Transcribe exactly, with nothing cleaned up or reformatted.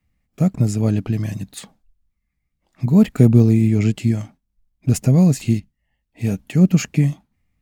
Так называли племянницу. Горькое было ее житье. Доставалось ей и от тетушки,